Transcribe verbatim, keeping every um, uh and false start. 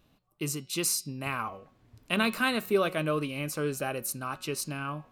Is it just now? And I kind of feel like I know the answer is that it's not just now.